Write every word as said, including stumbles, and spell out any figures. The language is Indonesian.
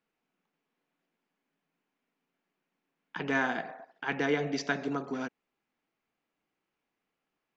Ada ada yang di stadium gua